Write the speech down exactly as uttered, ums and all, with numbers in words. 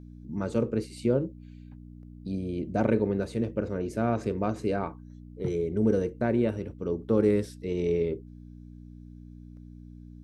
mayor precisión y dar recomendaciones personalizadas en base a eh, número de hectáreas de los productores, eh,